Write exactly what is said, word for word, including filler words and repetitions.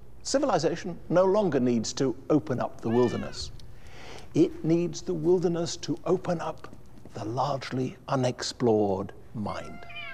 Civilization no longer needs to open up the wilderness. It needs the wilderness to open up the largely unexplored mind.